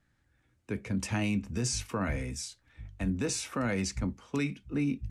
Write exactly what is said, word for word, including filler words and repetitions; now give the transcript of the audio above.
that contained this phrase, and this phrase completely